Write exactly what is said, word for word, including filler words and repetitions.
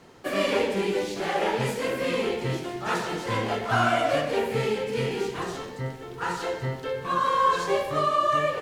Fetisch, schneller ist der Fetisch, Aschen, schneller Beine, der Fetisch, Aschen, Aschen, Aschen,